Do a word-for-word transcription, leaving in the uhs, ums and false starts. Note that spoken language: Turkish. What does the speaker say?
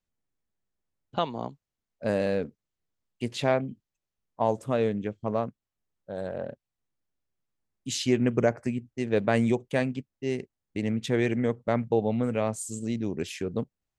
Tamam. Ee, Geçen altı ay önce falan e, iş yerini bıraktı gitti ve ben yokken gitti. Benim hiç haberim yok. Ben babamın rahatsızlığıyla uğraşıyordum.